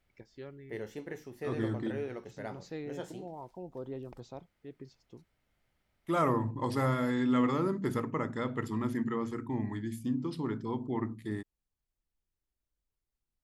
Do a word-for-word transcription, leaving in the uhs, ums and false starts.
pero siempre sucede okay, lo okay. contrario de lo que esperamos. No sé, ¿no es así? ¿cómo, ¿cómo podría yo empezar? ¿Qué piensas tú? Claro, o sea, eh, la verdad empezar para cada persona siempre va a ser como muy distinto, sobre todo porque